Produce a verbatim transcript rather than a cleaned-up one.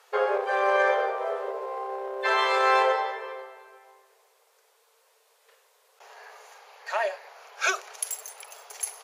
Kaya.